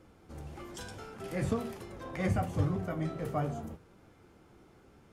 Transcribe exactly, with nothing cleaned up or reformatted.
Eso es absolutamente falso.